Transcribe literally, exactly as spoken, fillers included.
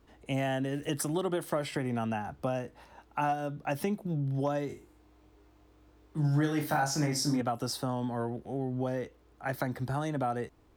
And it, it's a little bit frustrating on that. But uh, I think what really fascinates me about this film, or or what I find compelling about it,